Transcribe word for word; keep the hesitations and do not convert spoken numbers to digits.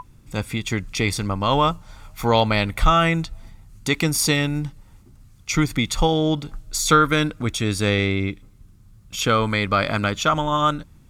that featured Jason Momoa, For All Mankind, Dickinson, Truth Be Told, Servant, which is a show made by M. Night Shyamalan,